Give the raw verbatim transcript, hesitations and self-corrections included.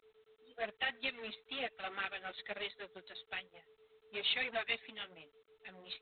Llibertat i amnistia clamaven als carrers de tot Espanya, i això hi va haver finalment, amnistia.